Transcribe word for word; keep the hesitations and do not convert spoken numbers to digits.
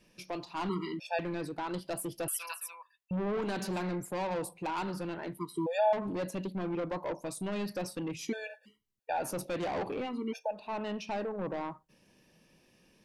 spontane Entscheidung, also gar nicht, dass ich das so monatelang im Voraus plane, sondern einfach so, ja, jetzt hätte ich mal wieder Bock auf was Neues, das finde ich schön. Ja, ist das bei dir auch eher so eine spontane Entscheidung, oder?